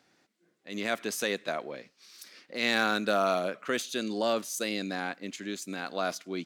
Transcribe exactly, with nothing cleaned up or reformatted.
And you have to say it that way. And uh, Christian loved saying that, introducing that last week.